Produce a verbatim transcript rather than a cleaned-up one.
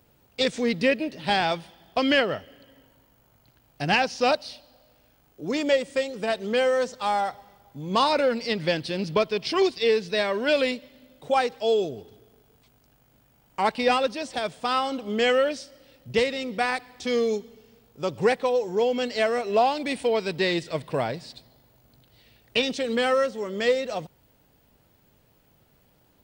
if we didn't have a mirror. And as such, we may think that mirrors are modern inventions, but the truth is they are really quite old. Archaeologists have found mirrors dating back to the Greco-Roman era, long before the days of Christ. Ancient mirrors were made of